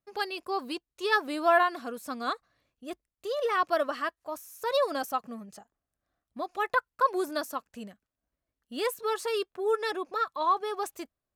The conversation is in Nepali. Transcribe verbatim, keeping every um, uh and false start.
कम्पनीको वित्तीय विवरणहरूसँग यति लापर्बाह कसरी हुन सक्नुहुन्छ, म पटक्क बुझ्न सक्तिनँ। यस वर्ष यी पूर्ण रूपमा अव्यवस्थित छन्।